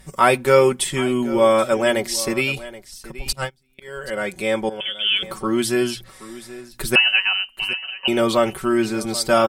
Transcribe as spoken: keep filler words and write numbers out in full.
I go to uh, Atlantic City a couple times a year, and I gamble on cruises because they have casinos on cruises and stuff.